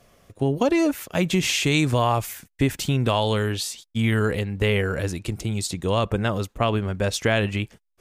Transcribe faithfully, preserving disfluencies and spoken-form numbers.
well, what if I just shave off fifteen dollars here and there as it continues to go up? And that was probably my best strategy.